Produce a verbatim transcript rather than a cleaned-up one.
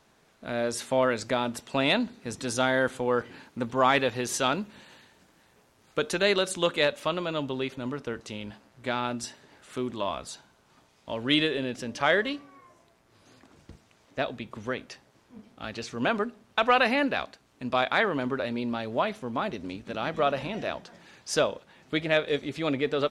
as far as God's plan, his desire for the bride of his Son. But today let's look at fundamental belief number thirteen, God's food laws. I'll read it in its entirety. That would be great. I just remembered I brought a handout. And by I remembered, I mean my wife reminded me that I brought a handout. So if we can have, if, if you want to get those up.